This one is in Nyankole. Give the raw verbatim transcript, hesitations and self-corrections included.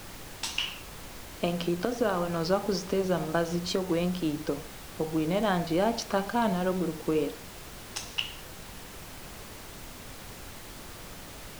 Enkaito zaawe nooza kuziteeza mubazi ki ogw'enkaito ogwine erangi ya kitaka nari ogurikwera?